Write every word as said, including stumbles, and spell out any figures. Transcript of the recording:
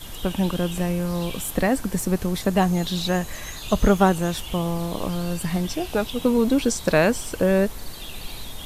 pewnego rodzaju stres, gdy sobie to uświadamiasz, że oprowadzasz po Zachęcie? Na pewno to był duży stres.